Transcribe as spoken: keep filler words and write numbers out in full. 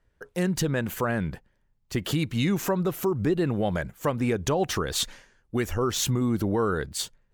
intimate friend to keep you from the forbidden woman, from the adulteress, with her smooth words.